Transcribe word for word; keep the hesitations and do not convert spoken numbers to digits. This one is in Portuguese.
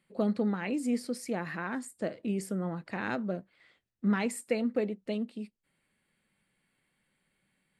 quanto mais isso se arrasta e isso não acaba, mais tempo ele tem que